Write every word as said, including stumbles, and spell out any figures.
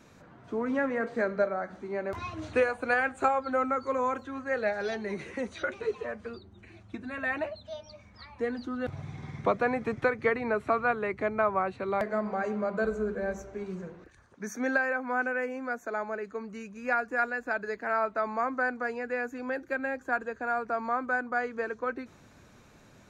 चूड़ियां भी इत्थे अंदर रखतियां ने ते असनैन साहब ने उन्हां कोल होर चूजे लै लेने छोटे चैटू कितने लेने तीन चूजे पता नहीं तितर केड़ी नस्ल दा लेकिन ना माशाल्लाह का माई मदर्स रेसिपीज बिस्मिल्लाहिर्रहमानिर्रहीम अस्सलाम वालेकुम जी की हाल चाल है साडे देखण वाले तमाम बहन भाइयों दे असीं उम्मीद करने साडे देखण वाले तमाम बहन भाई बिल्कुल ठीक